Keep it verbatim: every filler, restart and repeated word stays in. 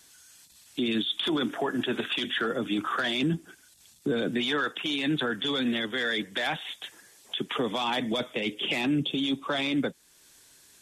is too important to the future of Ukraine. The, the Europeans are doing their very best to provide what they can to Ukraine, but